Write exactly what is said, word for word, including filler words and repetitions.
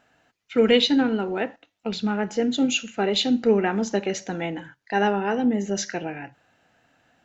Floreixen en la web els magatzems on s'ofereixen programes d'aquesta mena, cada vegada més descarregats.